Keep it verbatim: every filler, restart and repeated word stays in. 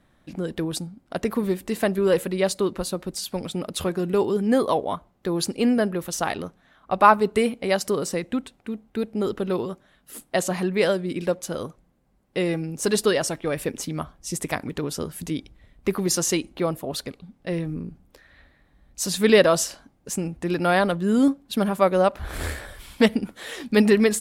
ned i dåsen. Og det, kunne vi, det fandt vi ud af, fordi jeg stod på så på et tidspunkt sådan, og trykkede låget ned over dåsen, inden den blev forsejlet. Og bare ved det, at jeg stod og sagde dut, dut, dut ned på låget, altså halverede vi iltoptaget. Øhm, så det stod jeg så gjorde i fem timer sidste gang vi dåsede, fordi det kunne vi så se gjorde en forskel. Øhm, så selvfølgelig er det også sådan, det er lidt nøjere at vide, hvis man har fucket op. men, men det er mindst